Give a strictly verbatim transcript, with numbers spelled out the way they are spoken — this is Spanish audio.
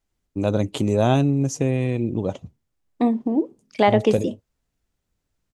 la tranquilidad en ese lugar. Ujú, Me claro que gustaría. sí.